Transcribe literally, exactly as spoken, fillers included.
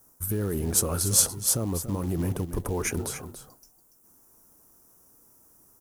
varying sizes, some of monumental proportions.